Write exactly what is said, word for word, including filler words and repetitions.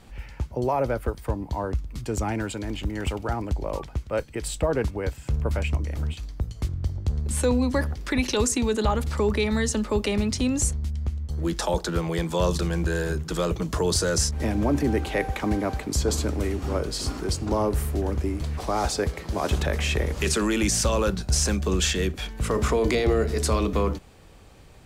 A lot of effort from our designers and engineers around the globe, but it started with professional gamers. So we work pretty closely with a lot of pro gamers and pro gaming teams. We talked to them, we involved them in the development process. And one thing that kept coming up consistently was this love for the classic Logitech shape. It's a really solid, simple shape. For a pro gamer, it's all about